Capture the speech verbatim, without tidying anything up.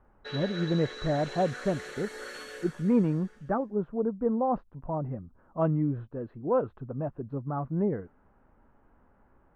Yet even if Tad had sensed this, its meaning doubtless would have been lost upon him, unused as he was to the methods of mountaineers.